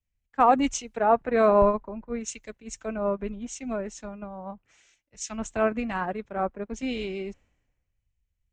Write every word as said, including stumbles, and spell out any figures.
codici proprio con cui si capiscono benissimo e sono, e sono straordinari proprio. Così